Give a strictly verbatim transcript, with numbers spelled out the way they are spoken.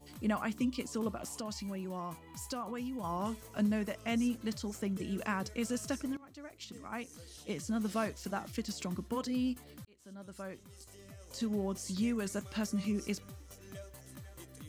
You know, I think it's all about starting where you are. Start where you are and know that any little thing that you add is a step in the right direction, right? It's another vote for that fitter, stronger body. It's another vote towards you as a person who is